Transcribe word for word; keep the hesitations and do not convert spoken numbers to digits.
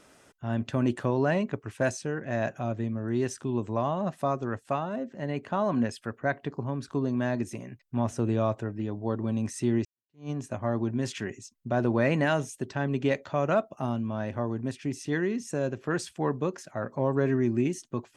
I'm Tony Kolank, a professor at Ave Maria School of Law, a father of five, and a columnist for Practical Homeschooling Magazine. I'm also the author of the award-winning series, The Harwood Mysteries. By the way, now's the time to get caught up on my Harwood Mysteries series. Uh, the first four books are already released. Book